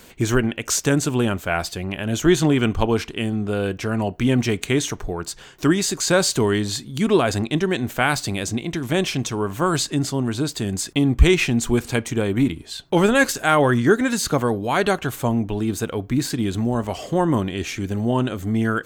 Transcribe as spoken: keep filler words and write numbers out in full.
He's written extensively on fasting and has recently even published in the journal B M J Case Reports three success stories utilizing intermittent fasting as an intervention to reverse insulin resistance in patients with type two diabetes. Over the next hour, you're going to discover why Doctor Fung believes that obesity is more of a hormone issue than one of mere